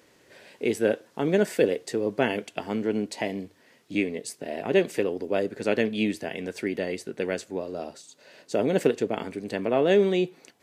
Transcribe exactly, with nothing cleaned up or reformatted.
is that I'm going to fill it to about one hundred and ten units there. I don't fill all the way because I don't use that in the three days that the reservoir lasts. So I'm going to fill it to about one hundred and ten, but I'll only